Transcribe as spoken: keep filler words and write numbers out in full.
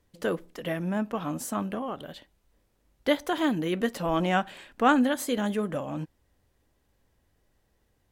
ta upp remmen på hans sandaler. Detta hände i Betania på andra sidan Jordan.